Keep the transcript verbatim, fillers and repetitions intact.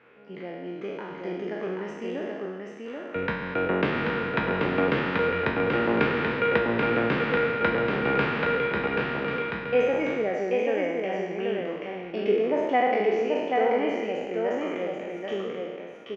y realmente auténtica con un estilo, con un estilo. Estas inspiraciones lo deben al momento en que tengas clara que tengas claro que necesitas prendas concretas, que